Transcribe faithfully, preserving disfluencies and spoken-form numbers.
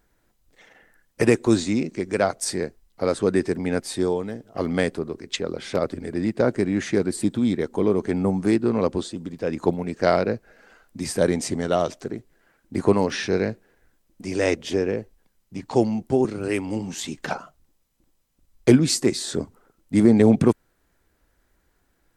Ed è così che grazie alla sua determinazione, al metodo che ci ha lasciato in eredità, che riuscì a restituire a coloro che non vedono la possibilità di comunicare, di stare insieme ad altri, di conoscere, di leggere, di comporre musica. E lui stesso divenne un profeta